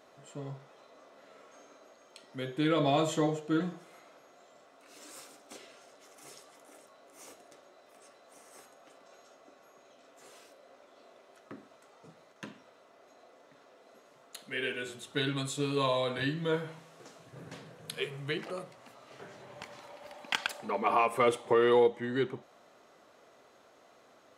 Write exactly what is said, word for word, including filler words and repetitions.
Så. Men det er da meget sjovt spil. Men det er sådan et spil, man sidder alene med en vinter. Når man har først prøvet at bygge et